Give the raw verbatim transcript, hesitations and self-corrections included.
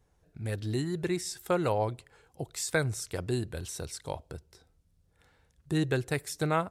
med Libris förlag och Svenska Bibelsällskapet. Bibeltexterna